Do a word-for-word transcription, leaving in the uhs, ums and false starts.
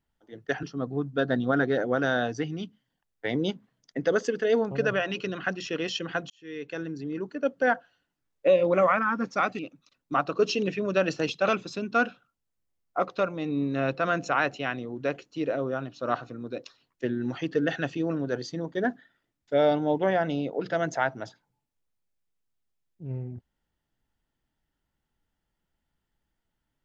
ما بيمتحنش مجهود بدني ولا جا ولا ذهني، فاهمني؟ انت بس بتراقبهم كده اه بعينيك ان محدش يغش، محدش يكلم زميله كده بتاع. آه ولو على عدد ساعات، ما اعتقدش ان في مدرس هيشتغل في سنتر اكتر من ثماني ساعات يعني، وده كتير قوي يعني بصراحه في المد... في المحيط اللي احنا فيه والمدرسين وكده. فالموضوع يعني قول ثماني ساعات مثلا. مم.